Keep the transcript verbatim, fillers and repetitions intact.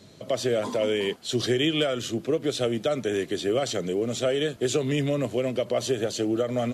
Capaz hasta de sugerirle a sus propios habitantes de que se vayan de Buenos Aires, esos mismos no fueron capaces de asegurarnos